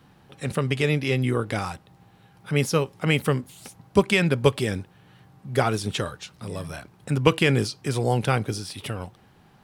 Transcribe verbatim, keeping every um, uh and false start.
and from beginning to end, you are God. I mean, so, I mean, from bookend to bookend, God is in charge. I love that. And the bookend is, is a long time because it's eternal.